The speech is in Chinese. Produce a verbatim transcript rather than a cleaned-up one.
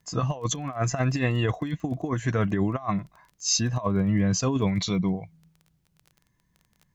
之后，钟南山建议恢复过去的流浪乞讨人员收容制度。